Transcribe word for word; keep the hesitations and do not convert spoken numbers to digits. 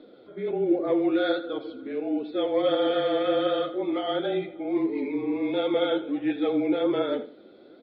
تصبروا أو لا تصبروا سواء عليكم إنما تجزون ما